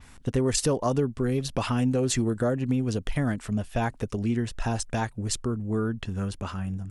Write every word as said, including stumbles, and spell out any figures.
That there were still other braves behind those who regarded me was apparent from the fact that the leaders passed back whispered word to those behind them.